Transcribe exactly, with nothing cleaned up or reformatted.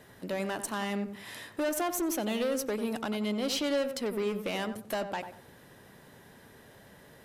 During that time, we also have some senators working on an initiative to revamp the bike